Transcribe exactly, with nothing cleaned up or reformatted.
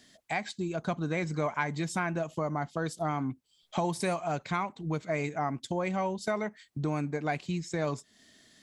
actually, a couple of days ago, I just signed up for my first um, wholesale account with a um, toy wholesaler doing that. Like he sells